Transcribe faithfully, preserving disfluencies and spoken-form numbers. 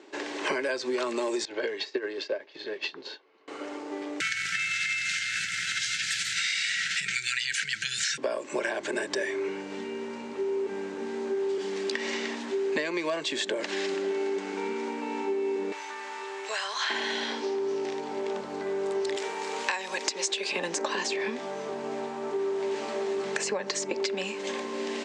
All right, as we all know, these are very serious accusations. And we want to hear from you both about what happened that day. Naomi, why don't you start? Well, I went to Mister Cannon's classroom because he wanted to speak to me.